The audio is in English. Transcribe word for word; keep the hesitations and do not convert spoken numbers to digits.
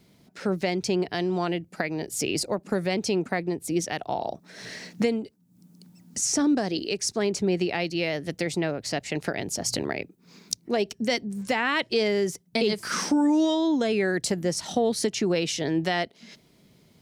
preventing unwanted pregnancies or preventing pregnancies at all, then somebody explained to me the idea that there's no exception for incest and rape. Like that that is and a if, cruel layer to this whole situation that